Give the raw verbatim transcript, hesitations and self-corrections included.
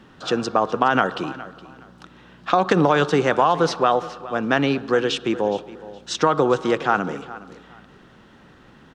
Questions about the monarchy. How can loyalty have all this wealth when many British people struggle with the economy?